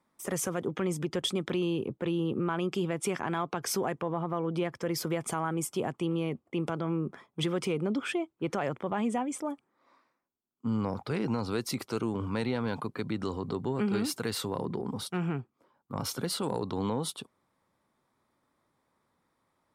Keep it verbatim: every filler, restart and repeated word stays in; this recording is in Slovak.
stresovať úplne zbytočne pri, pri malinkých veciach a naopak sú aj povahovo ľudia, ktorí sú viac salamisti a tým je tým pádom v živote jednoduchšie? Je to aj od povahy závislé? No, to je jedna z vecí, ktorú meriame ako keby dlhodobo a to uh-huh. je stresová odolnosť. Uh-huh. No a stresová odolnosť